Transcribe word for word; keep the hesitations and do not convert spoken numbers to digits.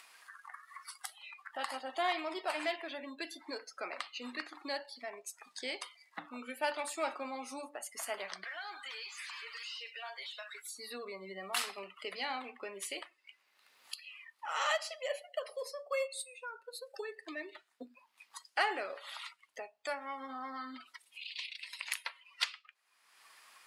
Ta, ta, ta, ta. Ils m'ont dit par email que j'avais une petite note quand même. J'ai une petite note qui va m'expliquer. Donc je fais attention à comment j'ouvre parce que ça a l'air blindé. Et de chez blindé, je n'ai pas pris de ciseaux bien évidemment, vous en doutez bien, hein, vous me connaissez. Ah, j'ai bien fait de pas trop secouer dessus, j'ai un peu secoué quand même. Alors, ta, ta.